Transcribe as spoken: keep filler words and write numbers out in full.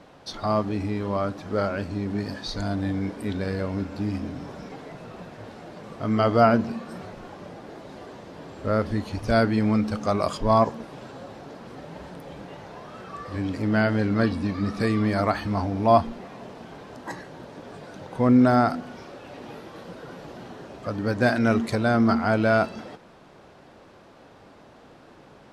أصحابه وأتباعه بإحسان إلى يوم الدين. أما بعد، ففي كتاب منتقى الأخبار للإمام المجد بن تيمية رحمه الله كنا قد بدأنا الكلام على